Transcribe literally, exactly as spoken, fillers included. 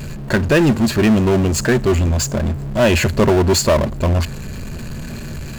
Когда-нибудь время No Man's Sky тоже настанет. А, еще второго Дустана, потому что